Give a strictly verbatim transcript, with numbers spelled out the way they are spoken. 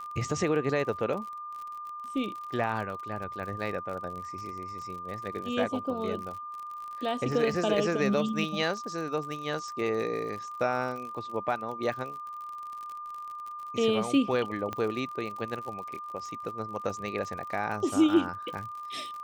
¿Estás seguro que es la de Totoro? Sí, Claro, claro, claro, es la de Totoro también. Sí, sí, sí, sí, sí. ¿Ves? Me, me y estaba ese es como confundiendo. Ese, clásico es- de ese, es, para ese ver es de con dos niños. niñas, ese es de dos niñas que están con su papá, ¿no? Viajan y se Eh, van a un sí, pueblo, a un pueblito y encuentran como que cositas, unas motas negras en la casa. sí, Ajá.